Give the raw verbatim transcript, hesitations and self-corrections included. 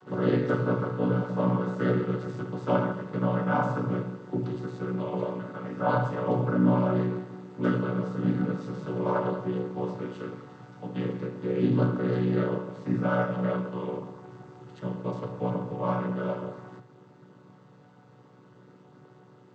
Projektem dakle samo veseli da će se posaditi neke nove nasade, kupit će se nova mehanizacija, oprema, ali lepo je da se vidi da će se ulagati u postojeće objekte gdje imate i evo, svi zajedno veliko ćemo poslati ponovno povanje da